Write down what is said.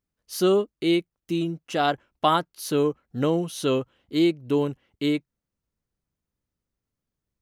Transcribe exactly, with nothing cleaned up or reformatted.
स एक तीन चार पांच स णव स एक दोन एक